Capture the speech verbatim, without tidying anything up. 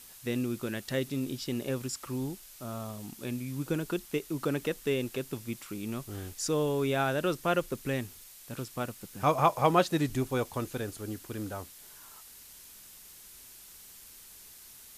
Then we're gonna tighten each and every screw, um, and we're gonna get the, we're gonna get there and get the victory, you know. Mm. So yeah, that was part of the plan. That was part of the plan. How how how much did it do for your confidence when you put him down?